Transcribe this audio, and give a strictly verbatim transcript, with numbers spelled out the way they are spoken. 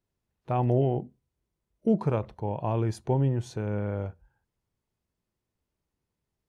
Tamo ukratko, ali spominju se